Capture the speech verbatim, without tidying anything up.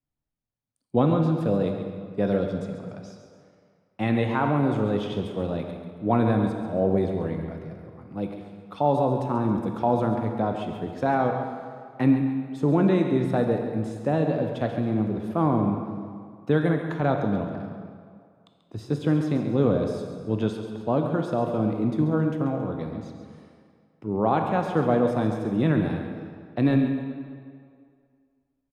One lives in Philly, the other lives in Saint Louis. And they have one of those relationships where, like, one of them is always worrying about the other one. Like, calls all the time. If the calls aren't picked up, she freaks out. And so one day they decide that instead of checking in over the phone, they're going to cut out the middleman. The sister in Saint Louis will just plug her cell phone into her internal organs, broadcast her vital signs to the internet, and then